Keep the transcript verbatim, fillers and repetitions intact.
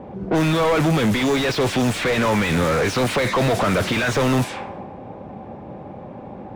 un nuevo álbum en vivo y eso fue un fenómeno. Eso fue como cuando aquí lanza un